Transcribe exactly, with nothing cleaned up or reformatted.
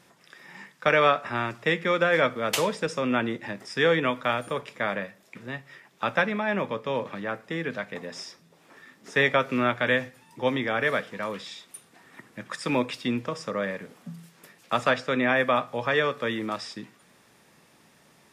彼は帝京大学がどうしてそんなに強いのかと聞かれ、ね、当たり前のことをやっているだけです。生活の中でゴミがあれば拾うし、靴もきちんと揃える。朝人に会えばおはようと言いますし、